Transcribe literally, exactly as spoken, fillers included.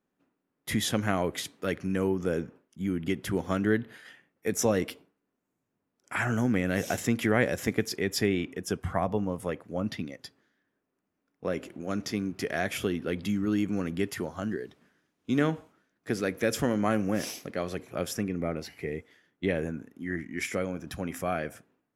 to somehow like know that you would get to a hundred. It's like, I don't know, man. I, I think you're right. I think it's it's a it's a problem of like wanting it, like wanting to actually like. Do you really even want to get to a hundred? You know, because like that's where my mind went. Like I was like I was thinking about it as okay, yeah. Then you're you're struggling with the twenty-five.